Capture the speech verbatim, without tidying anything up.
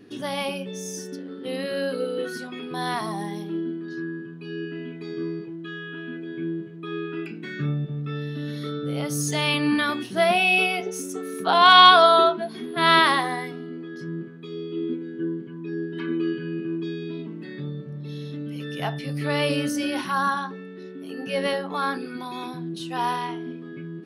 place to lose your mind. This ain't no place to fall behind. Pick up your crazy heart and give it one more try.